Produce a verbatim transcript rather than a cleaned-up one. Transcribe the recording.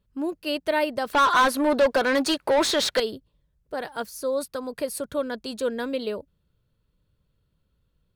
मूं केतिराई दफ़ा आज़मूदो करण जी कोशिश कई, पर अफ़सोस त मूंखे सुठो नतीजो न मिलियो।